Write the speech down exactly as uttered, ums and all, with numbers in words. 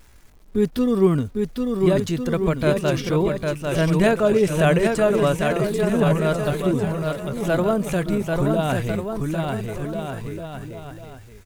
पितृऋण पितृऋण या चित्रपटाचा शो संध्याकाळी साडेचार वाजता होणार असून सर्वांसाठी खुला आहे खुला आहे खुला आहे.